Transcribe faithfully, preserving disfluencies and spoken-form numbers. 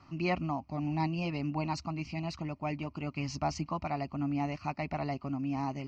invierno con una nieve en buenas condiciones, con lo cual yo creo que es básico para la economía de Jaca y para la economía del